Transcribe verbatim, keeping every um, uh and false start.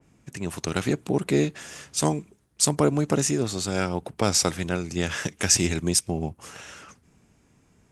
marketing en fotografía porque son, son pare- muy parecidos, o sea, ocupas al final del día casi el mismo,